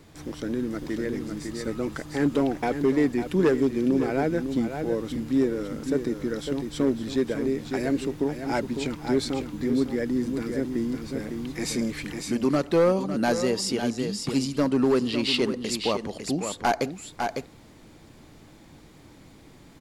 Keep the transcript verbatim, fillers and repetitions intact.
fonctionner le matériel existe. C'est donc un don appelé de tous les vœux de nos malades qui, pour subir cette épuration, sont obligés d'aller à Yamoussoukro, à Abidjan. deux cents d'hémodialyse dans un pays, c'est insignifiant. Le donateur, Nazer Siribi, président de l'O N G Chaîne Espoir pour tous, a